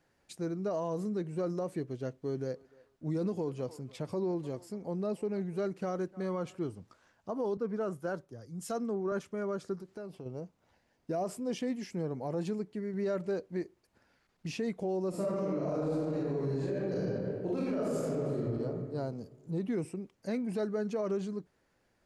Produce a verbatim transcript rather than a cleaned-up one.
İşlerinde ağzın güzel laf yapacak, böyle uyanık olacaksın, çakal olacaksın. Ondan sonra güzel kâr etmeye başlıyorsun. Ama o da biraz dert ya. İnsanla uğraşmaya başladıktan sonra ya aslında şey düşünüyorum, aracılık gibi bir yerde bir bir şey kovalasam şöyle aracılık yapabileceğim de o da biraz sıkıntı gibi ya. Yani ne diyorsun? En güzel bence aracılık.